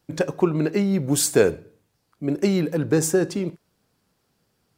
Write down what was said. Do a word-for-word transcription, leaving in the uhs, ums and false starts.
تأكل من أي بستان، من أي البساتين.